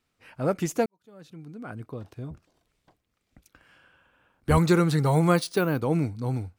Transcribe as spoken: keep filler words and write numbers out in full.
아마 비슷한 걱정하시는 분들 많을 것 같아요. 명절 음식 너무 맛있잖아요. 너무 너무.